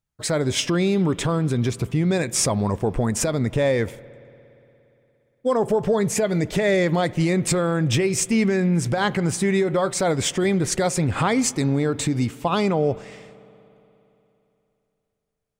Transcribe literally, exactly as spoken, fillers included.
Side of the stream returns in just a few minutes on one oh four point seven The Cave. one oh four point seven The Cave, Mike the Intern, Jay Stevens back in the studio, Dark Side of the Stream, discussing Heist, and we are to the final